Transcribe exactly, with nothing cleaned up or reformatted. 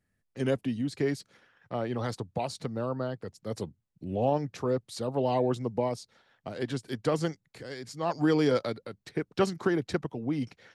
An F D use case, uh, you know, has to bus to Merrimack. That's that's a long trip, several hours in the bus. Uh, it just it doesn't it's not really a, a, a tip doesn't create a typical week